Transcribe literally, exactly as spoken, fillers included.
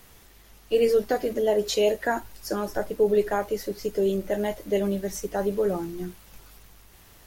I risultati della ricerca sono stati pubblicati sul sito internet dell'Università di Bologna.